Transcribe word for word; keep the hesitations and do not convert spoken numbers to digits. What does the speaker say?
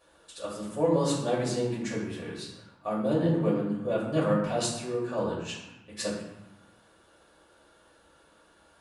Of the foremost magazine contributors are men and women who have never passed through college, except